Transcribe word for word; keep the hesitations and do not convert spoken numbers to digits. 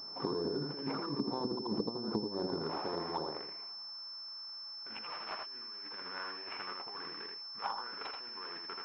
Adjust the spin rate and variation accordingly. The higher the spin rate, the